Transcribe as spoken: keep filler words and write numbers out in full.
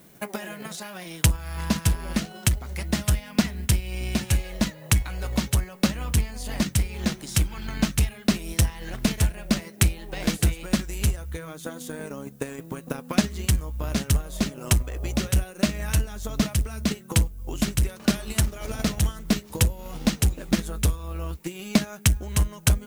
Pero no sabe igual, ¿pa' qué te voy a mentir? Ando con pueblo pero pienso en ti. Lo que hicimos no lo quiero olvidar, lo quiero repetir, baby. Estás perdida, ¿qué vas a hacer hoy? Te vi puesta para el gino, para el vacilón. Baby, tú eras real, las otras plástico. Pusiste hasta liendra, habla romántico. Le pienso todos los días, uno no cambia.